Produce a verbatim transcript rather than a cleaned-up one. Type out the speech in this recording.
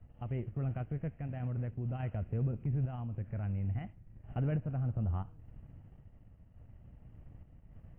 අපේ ශ්‍රී ලංකා ක්‍රිකට් කණ්ඩායමට දැක්වූ දායකත්වය ඔබ කිසිදා අමතක කරන්නේ නැහැ. අද වැඩසටහන සඳහා